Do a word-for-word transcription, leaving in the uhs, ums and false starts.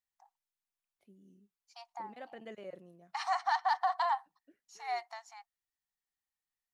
Sí. sí Primero aprende a leer, niña. Cierto, cierto.